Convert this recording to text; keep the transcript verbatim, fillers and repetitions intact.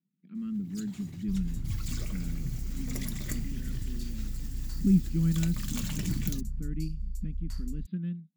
I'm on the verge of doing it. So, please join us for episode thirty. Thank you for listening.